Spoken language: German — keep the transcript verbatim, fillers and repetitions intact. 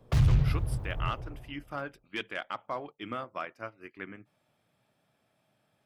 Zum Schutz der Artenvielfalt wird der Abbau immer weiter reglementiert.